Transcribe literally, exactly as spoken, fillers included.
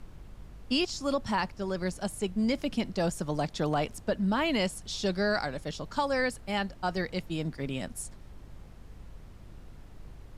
Each little pack delivers a significant dose of electrolytes, but minus sugar, artificial colors, and other iffy ingredients.